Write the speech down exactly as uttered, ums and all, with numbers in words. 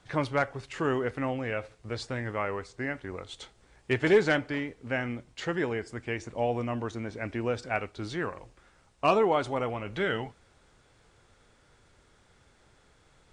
comes back with true if and only if this thing evaluates the empty list. If it is empty, then trivially it's the case that all the numbers in this empty list add up to zero. Otherwise, what I want to do